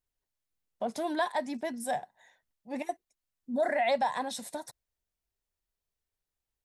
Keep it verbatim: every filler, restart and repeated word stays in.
قلت لهم لا دي بيتزا. بجد مرعبة، انا شفتها